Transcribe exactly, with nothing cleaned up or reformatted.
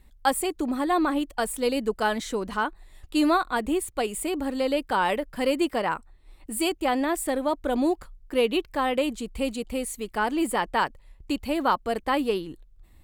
असे तुम्हाला माहीत असलेले दुकान शोधा किंवा आधीच पैसे भरलेले कार्ड खरेदी करा, जे त्यांना सर्व प्रमुख क्रेडिट कार्डे जिथे जिथे स्वीकारली जातात तिथे वापरता येईल.